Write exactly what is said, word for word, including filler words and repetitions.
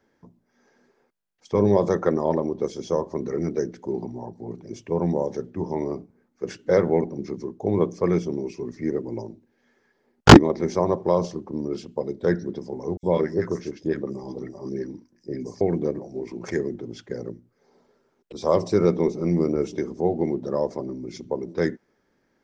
Stormwaterkanale moet as 'n saak van dringendheid skoongemaak word en stormwatertoegange versper word om te voorkom dat vullis in ons riviere beland. Die Matlosana plaaslike munisipaliteit moet 'n volhoubare ekosisteembenadering aanneem en bevorder om ons omgewing te beskerm. Dit is hartseer dat ons inwoners die gevolge moet dra van 'n munisipaliteit